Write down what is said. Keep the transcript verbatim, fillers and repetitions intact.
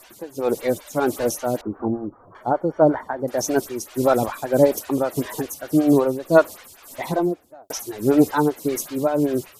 تزول إيرتران تستاتكم أتصل حاجة دسنة فيستيفال أو حجرات حمراء حنساتين ورزقات إحرمت دسنة يوم عمل فيستيفال